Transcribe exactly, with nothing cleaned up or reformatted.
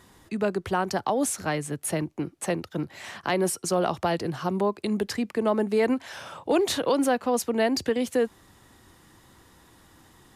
über geplante Ausreisezentren. Eines soll auch bald in Hamburg in Betrieb genommen werden. Und unser Korrespondent berichtet,